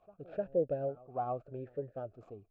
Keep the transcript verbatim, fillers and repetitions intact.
The chapel bell roused me from fantasy.